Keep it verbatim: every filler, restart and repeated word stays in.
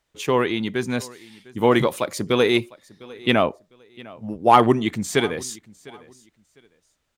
maturity in your business. You've already got flexibility. You know, why wouldn't you consider this?